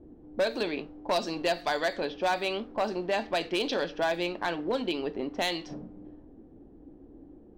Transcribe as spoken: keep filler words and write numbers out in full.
burglary, causing death by reckless driving, causing death by dangerous driving, and wounding with intent.